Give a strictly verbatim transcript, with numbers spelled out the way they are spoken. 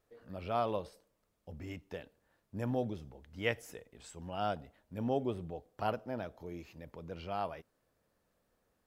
Nažalost, obitelj. Ne mogu zbog djece, jer su mladi. Ne mogu zbog partnera koji ih ne podržava.